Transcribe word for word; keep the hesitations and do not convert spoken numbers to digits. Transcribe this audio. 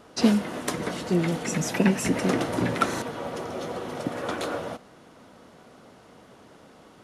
Tiens, je te jure qu'ils sont super excités.